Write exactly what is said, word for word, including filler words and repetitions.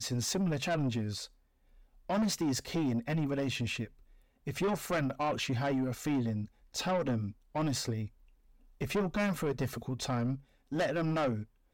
experiencing similar challenges. Honesty is key in any relationship. If your friend asks you how you are feeling, tell them honestly. If you're going through a difficult time, let them know.